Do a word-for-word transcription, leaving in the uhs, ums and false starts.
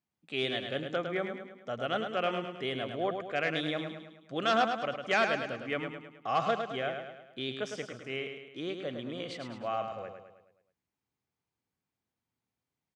केन गन्तव्यं तदनन्तरं तेन वोट् करणीयं पुनः प्रत्यागन्तव्यम् आहत्य एकस्य कृते एकनिमेषं वा भवति।